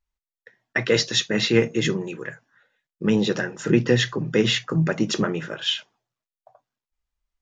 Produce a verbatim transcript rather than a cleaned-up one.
Aquesta espècie és omnívora: menja tant fruites com peix com petits mamífers.